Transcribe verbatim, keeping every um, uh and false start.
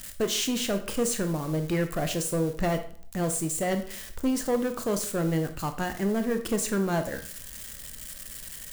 But she shall kiss her mamma, dear precious little pet, Elsie said. Please hold her close for a minute, Papa, and let her kiss her mother.